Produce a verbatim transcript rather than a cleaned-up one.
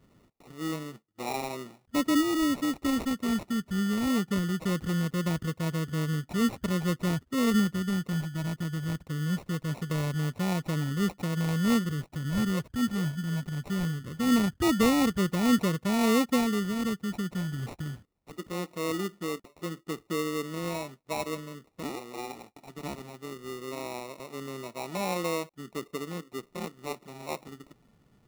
green van. Dacă nu reușește să constituie o coaliție prin metoda aplicată în două mii cincisprezece, o metodă considerată de dreptul nostru ca și de mulțați analiști cel mai negru scenariu pentru democrația moldoveană, pe două ar putea încerca o coalizare cu socialiștii. Adică o coaliție când P S M va renunța la aderarea Moldovei la Uniunea Vamală, P S M de fapt va promova politica